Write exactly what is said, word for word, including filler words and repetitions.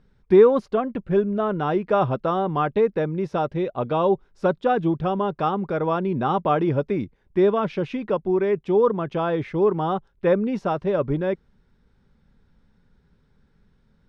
તેઓ સ્ટન્ટ ફિલ્મના નાયિકા હતાં માટે તેમની સાથે અગાઉ સચ્ચા જૂઠામાં કામ કરવાની ના પાડી હતી તેવા શશિ કપૂરે ચોર મચાયે શોરમાં તેમની સાથે અભિનય